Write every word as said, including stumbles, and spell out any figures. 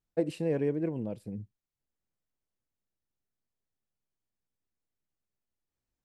Gayet işine yarayabilir bunlar senin.